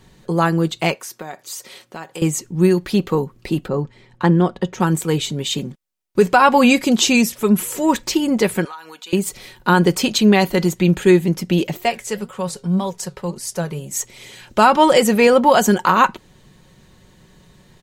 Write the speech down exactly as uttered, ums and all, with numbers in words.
language experts. That is real people, people, and not a translation machine. With Babbel, you can choose from fourteen different languages, and the teaching method has been proven to be effective across multiple studies. Babbel is available as an app